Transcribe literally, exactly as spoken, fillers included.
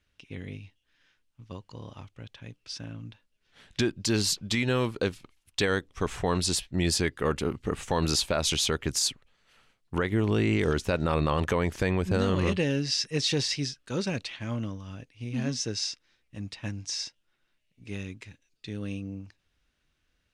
eerie vocal opera type sound. Do, does do you know if, if Derek performs this music or performs this Faster Circuits regularly, or is that not an ongoing thing with him? No, or? It is. It's just he goes out of town a lot. He mm-hmm. has this intense gig doing